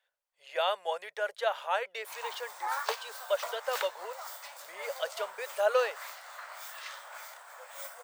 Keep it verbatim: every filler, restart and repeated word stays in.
या मॉनिटरच्या हाय डेफिनेशन डिस्प्लेची स्पष्टता बघून मी अचंबित झालोय.